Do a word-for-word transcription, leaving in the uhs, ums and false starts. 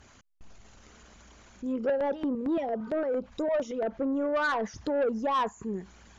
Не говори мне одно и то же, я поняла, что ясно.